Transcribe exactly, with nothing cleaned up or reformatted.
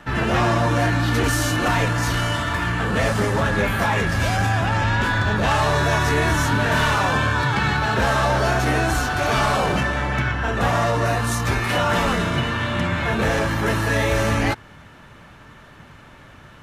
All that is light, and everyone you fight, and all that is now, and all that is gone, and all that's to come, and everything.